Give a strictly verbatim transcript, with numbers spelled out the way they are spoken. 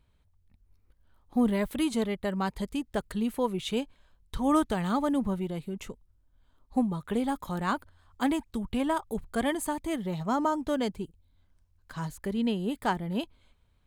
હું રેફ્રિજરેટરમાં થતી તકલીફો વિશે થોડો તણાવ અનુભવી રહ્યો છું. હું બગડેલા ખોરાક અને તૂટેલા ઉપકરણ સાથે રહેવા માંગતો નથી, ખાસ કરીને એ કારણે